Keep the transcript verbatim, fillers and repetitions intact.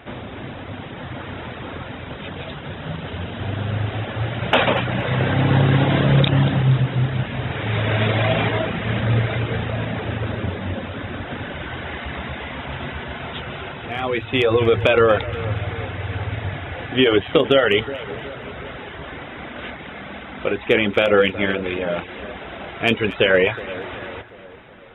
Now we see a little bit better view. It's still dirty, but it's getting better in here in the uh, entrance area.